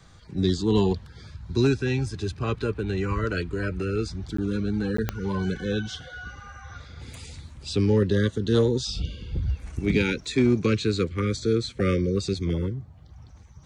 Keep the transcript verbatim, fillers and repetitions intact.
And these little blue things that just popped up in the yard, I grabbed those and threw them in there along the edge. Some more daffodils. We got two bunches of hostas from Melissa's mom.